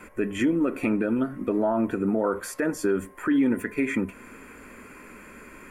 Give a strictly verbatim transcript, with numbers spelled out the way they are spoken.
The Jumla kingdom belonged to the more extensive pre-unification